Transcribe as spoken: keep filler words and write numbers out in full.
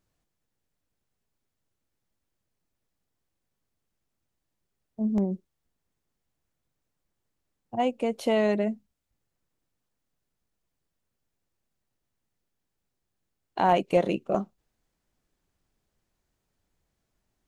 Ujú. Ay, qué chévere. Ay, qué rico.